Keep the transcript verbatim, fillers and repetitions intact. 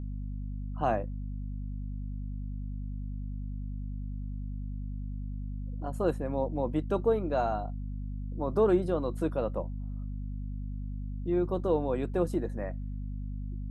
はい。あ、そうですね。もう、もうビットコインが、もうドル以上の通貨だということをもう言ってほしいですね。